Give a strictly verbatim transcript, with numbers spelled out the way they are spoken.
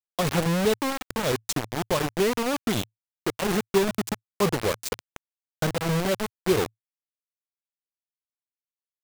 I have never tried to rule by word or deed, but I have known to do otherwise, and I never will.